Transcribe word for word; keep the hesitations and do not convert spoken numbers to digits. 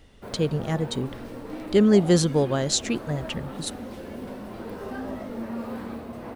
attitude, dimly visible by a street lantern whose